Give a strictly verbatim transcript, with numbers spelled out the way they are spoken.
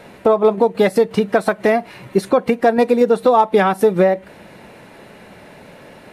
Problem को कैसे ठीक कर सकते हैं। इसको ठीक करने के लिए दोस्तों आप यहाँ से बैक